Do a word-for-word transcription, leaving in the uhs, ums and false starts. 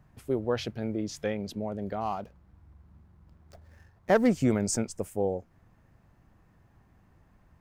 if we're worshiping these things more than God. Every human since the fall